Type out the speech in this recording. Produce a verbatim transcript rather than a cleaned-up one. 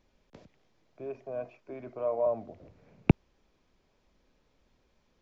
песня а четыре про ламбу